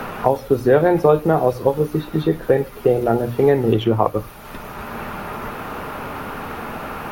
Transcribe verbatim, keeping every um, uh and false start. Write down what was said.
Als Friseurin sollte man aus offensichtlichen Gründen keine langen Fingernägel haben.